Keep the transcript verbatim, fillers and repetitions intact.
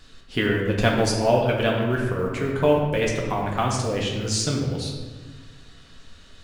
Here, the temples all evidently refer to a cult based upon the constellation as symbols.